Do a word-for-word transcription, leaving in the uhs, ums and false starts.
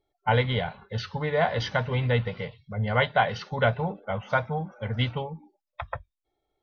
Alegia, eskubidea eskatu egin daiteke, baina baita eskuratu, gauzatu, erditu...